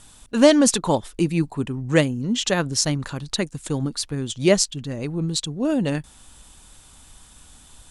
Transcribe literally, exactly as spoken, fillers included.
Then, Mister Koff, if you could arrange to have the same cutter take the film exposed yesterday with Mister Werner,